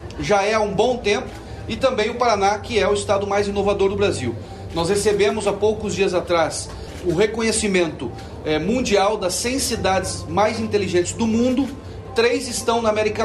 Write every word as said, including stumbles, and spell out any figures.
já é há um bom tempo, e também o Paraná, que é o estado mais inovador do Brasil. Nós recebemos há poucos dias atrás o reconhecimento é, mundial das cem cidades mais inteligentes do mundo. Três estão na América